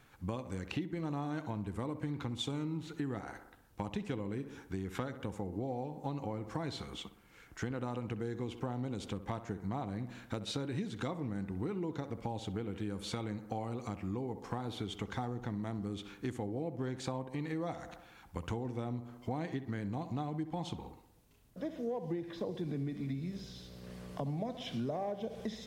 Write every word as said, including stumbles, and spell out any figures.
but they're keeping an eye on developing concerns Iraq, particularly the effect of a war on oil prices. Trinidad and Tobago's Prime Minister Patrick Manning had said his government will look at the possibility of selling oil at lower prices to CARICOM members if a war breaks out in Iraq, but told them why it may not now be possible. If war breaks out in the Middle East, a much larger issue